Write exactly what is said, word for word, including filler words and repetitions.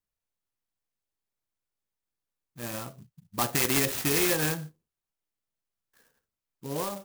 É, bateria cheia, né? Pô,